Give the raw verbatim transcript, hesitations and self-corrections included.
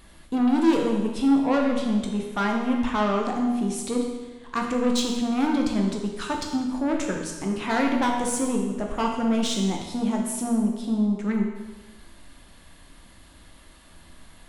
Immediately the king ordered him to be finely apparelled and feasted, after which he commanded him to be cut in quarters and carried about the city with the proclamation that he had seen the king drink.